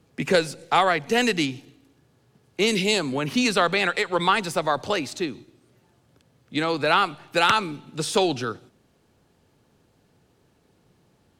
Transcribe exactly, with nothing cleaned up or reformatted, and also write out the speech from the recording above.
Because our identity in him, when he is our banner, it reminds us of our place too. You know, that I'm, that I'm the soldier.